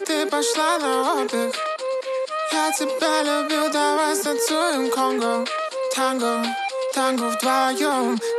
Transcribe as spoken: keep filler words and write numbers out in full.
Ты пошла на отдых, я тебя люблю, давай станцуем конго. Танго, танго вдвоем.